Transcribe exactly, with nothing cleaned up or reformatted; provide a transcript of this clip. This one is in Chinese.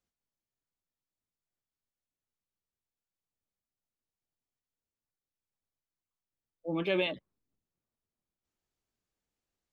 我们这边